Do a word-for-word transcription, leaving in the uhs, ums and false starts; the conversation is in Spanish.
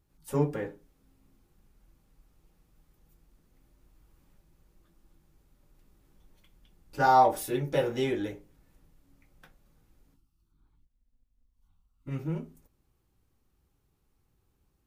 Súper. Claro, es imperdible. Ujú.